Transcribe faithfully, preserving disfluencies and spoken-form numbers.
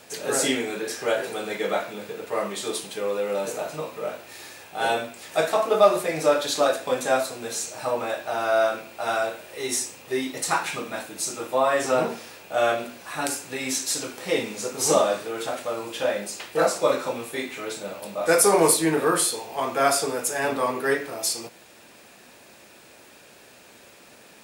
assuming that it's correct, and when they go back and look at the primary source material they realise that's not correct. Um, a couple of other things I'd just like to point out on this helmet um, uh, is the attachment method. So the visor mm-hmm. um, has these sort of pins at the mm-hmm. side that are attached by little chains. That's quite a common feature, isn't it, on bassinets? That's almost universal on bassinets and on great bassinets.